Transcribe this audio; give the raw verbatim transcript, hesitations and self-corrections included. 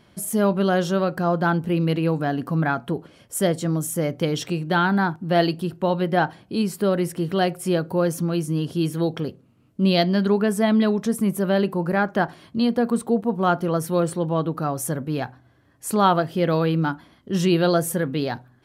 se obeležava kao dan primirja u Velikom ratu. Sećamo se teških dana, velikih pobjeda i istorijskih lekcija koje smo iz njih izvukli. Nijedna druga zemlja učesnica Velikog rata nije tako skupo platila svoju slobodu kao Srbija. Slava herojima, živela Srbija!